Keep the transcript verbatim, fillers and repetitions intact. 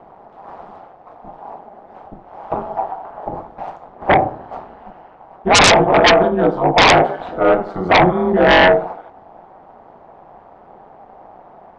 Ja, also da sind wir soweit äh, zusammen.